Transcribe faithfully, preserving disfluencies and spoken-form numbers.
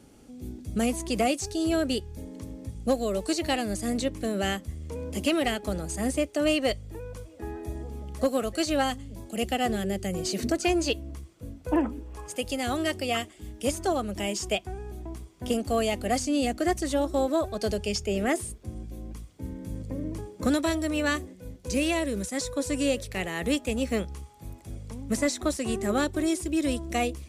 毎月だいいち金曜日午後ろくじからのさんじゅっぷんは竹村あこのサンセットウェーブ。午後ろくじはこれからのあなたにシフトチェンジ、うん、素敵な音楽やゲストをお迎えして健康や暮らしに役立つ情報をお届けしています。この番組は ジェイアール 武蔵小杉駅から歩いてにふん、武蔵小杉タワープレイスビルいっかい